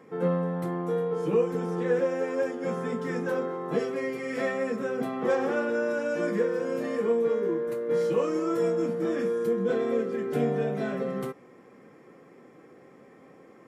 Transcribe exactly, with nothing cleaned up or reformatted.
So you scared, you think it's up, living in the agony hole. So you have the face of magic in the night.